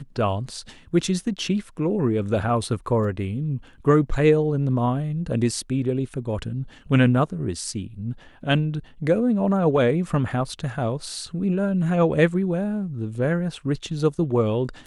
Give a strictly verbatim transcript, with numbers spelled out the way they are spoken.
dance, which is the chief glory of the house of Coradine, grow pale in the mind, and is speedily forgotten, when another is seen, and, going on our way from house to house, we learn how everywhere the various riches of the world